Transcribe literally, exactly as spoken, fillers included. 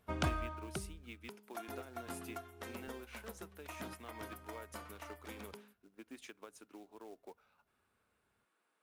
не від Росії відповідальності не лише за те, що з нами відбувається з нашою країною з дві тисячі двадцять другого року,